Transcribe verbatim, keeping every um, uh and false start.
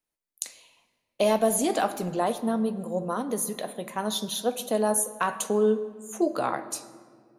Er basiert auf dem gleichnamigen Roman des südafrikanischen Schriftstellers Athol Fugard.